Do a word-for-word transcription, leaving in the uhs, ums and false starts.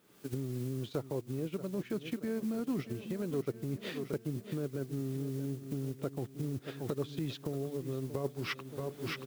zachodnie, że będą się od siebie różnić, nie będą takimi, takim, taką rosyjską babuszką, babuszką